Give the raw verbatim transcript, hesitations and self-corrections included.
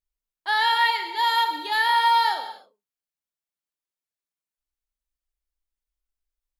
I love you.